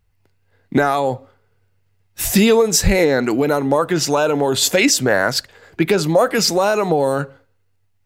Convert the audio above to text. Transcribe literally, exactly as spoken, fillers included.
Now, Thielen's hand went on Marcus Lattimore's face mask because Marcus Lattimore